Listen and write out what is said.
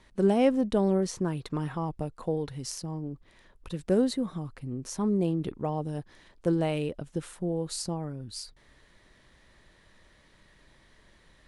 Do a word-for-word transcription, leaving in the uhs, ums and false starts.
The lay of the dolorous night my harper called his song, but of those who hearkened, some named it rather the lay of the four sorrows.